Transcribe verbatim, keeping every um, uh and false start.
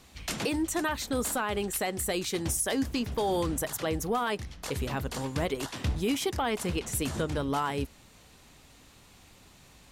International signing sensation Sophie Fawns explains why, if you haven't already, you should buy a ticket to see Thunder live.